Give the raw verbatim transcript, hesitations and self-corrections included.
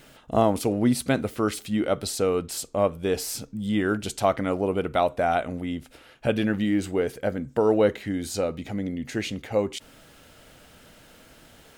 Um, so we spent the first few episodes of this year just talking a little bit about that. And we've had interviews with Evan Berwick, who's uh, becoming a nutrition coach.